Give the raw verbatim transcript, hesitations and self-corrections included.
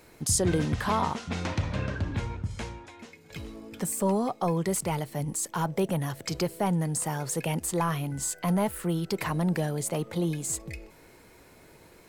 Saloon car. The four oldest elephants are big enough to defend themselves against lions, and they're free to come and go as they please.